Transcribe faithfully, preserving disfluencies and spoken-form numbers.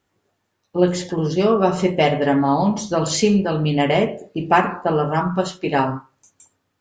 L'explosió va fer perdre maons del cim del minaret i part de la rampa espiral.